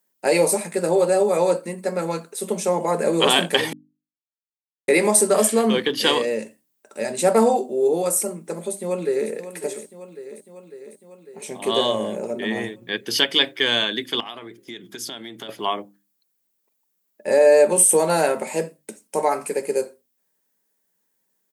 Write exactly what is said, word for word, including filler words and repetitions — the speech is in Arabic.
ايوه صح كده، هو ده هو هو اتنين تمام، هو صوتهم شبه بعض قوي، واصلا اه كريم كريم محسن ده هو اصلا كان شبه. آه يعني شبهه، وهو اصلا تامر حسني هو اللي اكتشفه، عشان كده اه غنى معاه. اوكي، انت شكلك آه، ليك في العربي كتير، بتسمع مين طيب في العربي؟ آه بص، وانا بحب طبعا كده كده